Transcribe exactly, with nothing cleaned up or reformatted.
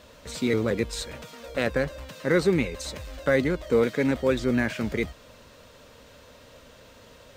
съеловится. Это, разумеется, пойдет только на пользу нашим предприятиям.